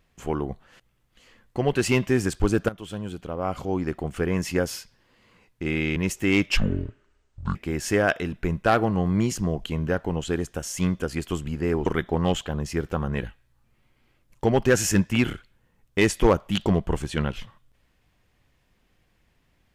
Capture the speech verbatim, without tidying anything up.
ufólogo. ¿Cómo te sientes después de tantos años de trabajo y de conferencias eh, en este hecho de que sea el Pentágono mismo quien dé a conocer estas cintas y estos videos, lo reconozcan en cierta manera? ¿Cómo te hace sentir esto a ti como profesional?